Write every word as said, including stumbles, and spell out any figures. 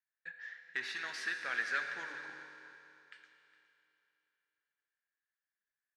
est financé par les impôts locaux.